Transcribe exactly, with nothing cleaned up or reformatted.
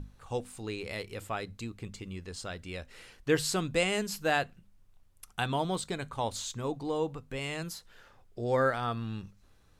hopefully, if I do continue this idea. There's some bands that I'm almost going to call snow globe bands, or um,